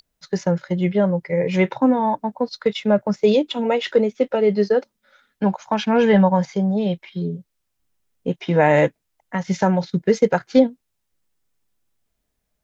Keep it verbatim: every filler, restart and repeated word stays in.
pense que ça me ferait du bien. Donc, euh, je vais prendre en, en compte ce que tu m'as conseillé. Chiang Mai, je connaissais pas les deux autres. Donc, franchement, je vais me renseigner et puis, et puis, bah, incessamment sous peu, c'est parti, hein.